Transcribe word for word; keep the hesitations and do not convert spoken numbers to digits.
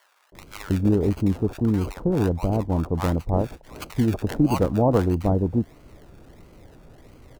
The year eighteen fifteen was clearly a bad one for Bonaparte. He was defeated at Waterloo by the Duke